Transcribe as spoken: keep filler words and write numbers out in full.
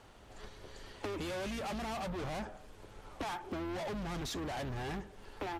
هي ولي أمرها أبوها وأمها مسؤولة عنها